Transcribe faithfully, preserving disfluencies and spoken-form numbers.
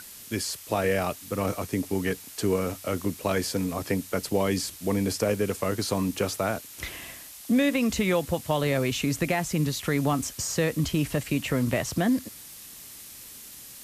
this play out, but I, I think we'll get to a, a good place, and I think that's why he's wanting to stay there, to focus on just that. Moving to your portfolio issues, the gas industry wants certainty for future investment.